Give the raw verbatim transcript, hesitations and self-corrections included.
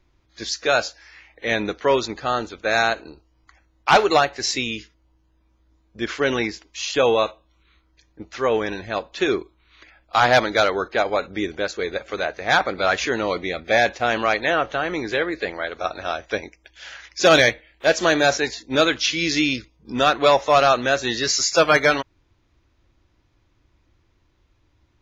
discuss, and the pros and cons of that. And I would like to see the friendlies show up and throw in and help too. I haven't got it worked out what would be the best way that, for that to happen, but I sure know it would be a bad time right now. Timing is everything right about now, I think. So anyway, that's my message. Another cheesy, not well thought out message. Just the stuff I got in my